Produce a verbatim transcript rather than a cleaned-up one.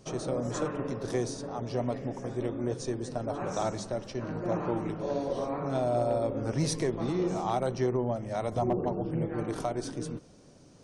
შესაბამისად, თუკი დღეს ამჟამად მოქმედი რეგულაციების თანახმად არის დარჩენილი გარკვეული რისკები, არაჯეროვანი, არადამაკმაყოფილებელი ხარისხის